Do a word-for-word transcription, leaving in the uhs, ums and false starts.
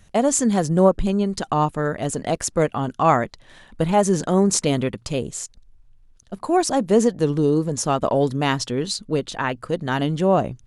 Edison has no opinion to offer as an expert on art, but has his own standard of taste. Of course, I visited the Louvre and saw the old masters, which I could not enjoy.